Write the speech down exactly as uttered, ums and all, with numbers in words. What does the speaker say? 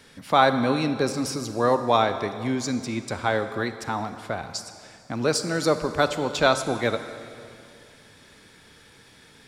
Five million businesses worldwide that use Indeed to hire great talent fast. And listeners of Perpetual Chess will get a